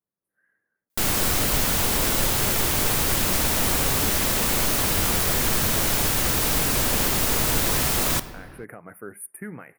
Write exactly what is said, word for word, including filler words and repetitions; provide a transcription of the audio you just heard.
I actually caught my first two mice.